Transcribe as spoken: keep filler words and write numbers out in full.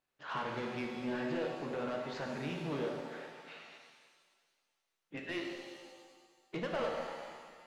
harga game-nya aja udah ratusan ribu ya. Itu itu kalau